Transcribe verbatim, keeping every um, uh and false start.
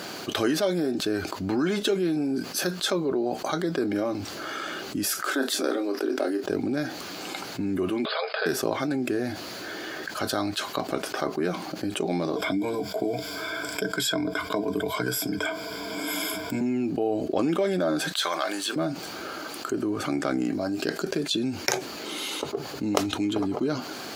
더 이상의 이제 그 물리적인 세척으로 하게 되면 이 스크래치나 이런 것들이 나기 때문에 음, 요 정도 상태에서 하는 게 가장 적합할 듯 하고요. 조금만 더 담궈놓고 깨끗이 한번 닦아보도록 하겠습니다. 음, 뭐 원광이 나는 세척은 아니지만 그래도 상당히 많이 깨끗해진 음, 동전이고요.